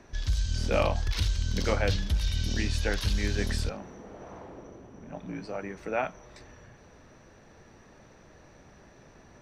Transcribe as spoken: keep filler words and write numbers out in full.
So I'm gonna go ahead and restart the music so we don't lose audio for that.